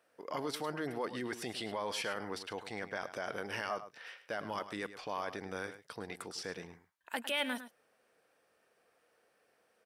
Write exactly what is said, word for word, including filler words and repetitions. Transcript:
I was wondering what you were thinking while Sharon was talking about that and how that might be applied in the clinical setting. Again, I